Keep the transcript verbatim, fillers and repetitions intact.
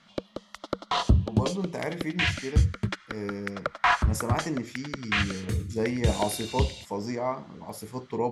وبرضه انت عارف ايه المشكلة؟ آه، انا سمعت ان في زي عاصفات فظيعة، عاصفات تراب